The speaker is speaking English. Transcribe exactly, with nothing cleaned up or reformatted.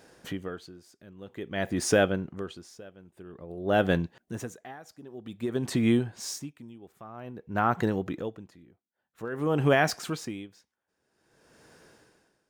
few verses and look at Matthew seven, verses seven through eleven. It says, "Ask and it will be given to you, seek and you will find, knock and it will be opened to you. For everyone who asks receives,